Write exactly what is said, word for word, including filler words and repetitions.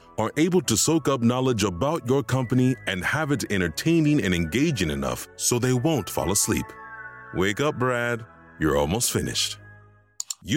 are able to soak up knowledge about your company and have it entertaining and engaging enough so they won't fall asleep. Wake up, Brad. You're almost finished.